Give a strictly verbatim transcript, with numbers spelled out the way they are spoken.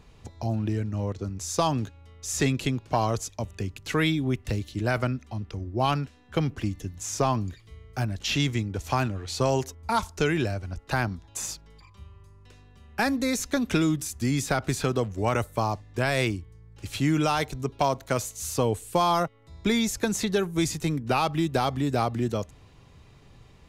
Only a Northern Song, syncing parts of take three with take eleven onto one completed song, and achieving the final result after eleven attempts. And this concludes this episode of What a Fab Day. If you liked the podcast so far, please consider visiting w w w dot